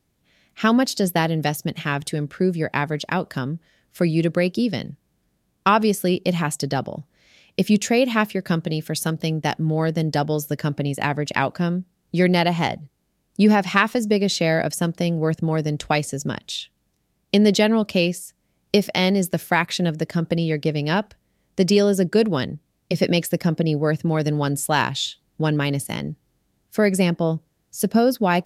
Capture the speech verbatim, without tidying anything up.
How much does that investment have to improve your average outcome for you to break even? Obviously, it has to double. If you trade half your company for something that more than doubles the company's average outcome, you're net ahead. You have half as big a share of something worth more than twice as much. In the general case, if N is the fraction of the company you're giving up, the deal is a good one if it makes the company worth more than one slash, one minus N. For example, suppose Y